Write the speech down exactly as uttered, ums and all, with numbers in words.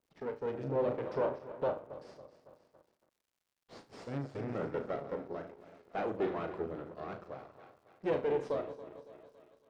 Like it's more like a cross box. Same thing though, but that, like, that would be my equivalent of iCloud. Yeah, but it's like,